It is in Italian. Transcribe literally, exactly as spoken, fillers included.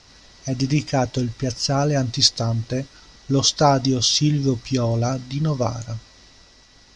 È dedicato il piazzale antistante lo Stadio Silvio Piola di Novara.